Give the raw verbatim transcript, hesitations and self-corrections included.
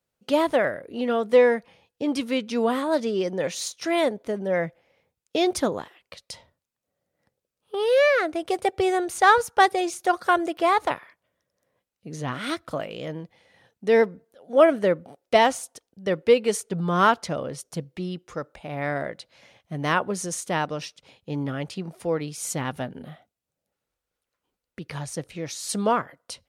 together, you know, their individuality and their strength and their intellect. Yeah, they get to be themselves, but they still come together. Exactly. And they're one of their best, their biggest motto is to be prepared. And that was established in nineteen forty-seven. Because if you're smart,